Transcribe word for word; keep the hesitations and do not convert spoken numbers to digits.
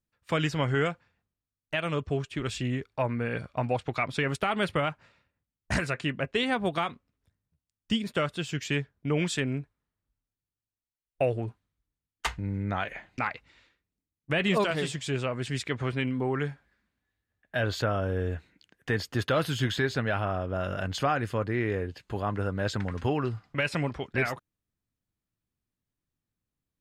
for ligesom at høre, er der noget positivt at sige om, øh, om vores program. Så jeg vil starte med at spørge, altså Kim, er det her program din største succes nogensinde overhovedet? Nej. Nej. Hvad er din okay. største succes så, hvis vi skal på sådan en måle? Altså, øh, det, det største succes, som jeg har været ansvarlig for, det er et program, der hedder Mads og Monopolet. Mads og Monopolet, ja, okay.